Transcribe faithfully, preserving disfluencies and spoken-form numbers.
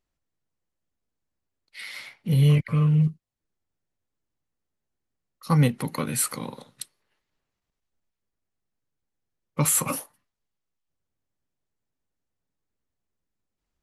映画、亀とかですか？ガッサ。